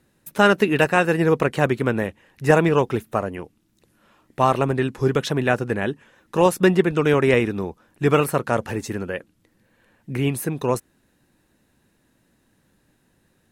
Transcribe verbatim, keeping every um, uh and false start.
സ്ഥാനത്ത് ഇടക്കാല തെരഞ്ഞെടുപ്പ് പ്രഖ്യാപിക്കുമെന്ന് ജെറമി റോക്ലിഫ് പറഞ്ഞു. പാർലമെന്റിൽ ഭൂരിപക്ഷമില്ലാത്തതിനാൽ ക്രോസ് ബെഞ്ച് പിന്തുണയോടെയായിരുന്നു ലിബറൽ സർക്കാർ ഭരിച്ചിരുന്നത്. ഗ്രീൻസും ക്രോസ്